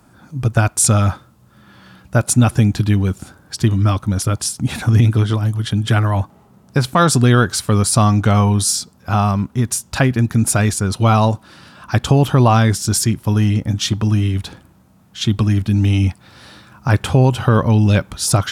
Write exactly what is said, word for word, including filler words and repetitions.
but that's uh, that's nothing to do with Stephen Malkmus. That's, you know, the English language in general. As far as the lyrics for the song goes, um, it's tight and concise as well. I told her lies deceitfully, and she believed. She believed in me. I told her, oh lip, suck